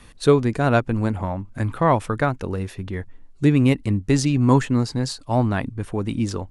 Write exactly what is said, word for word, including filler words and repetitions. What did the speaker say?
So they got up and went home, and Carl forgot the lay figure, leaving it in busy motionlessness all night before the easel.